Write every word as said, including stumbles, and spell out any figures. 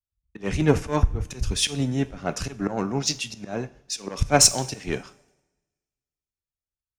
Les rhinophores peuvent être surlignés par un trait blanc longitudinal sur leur face antérieure.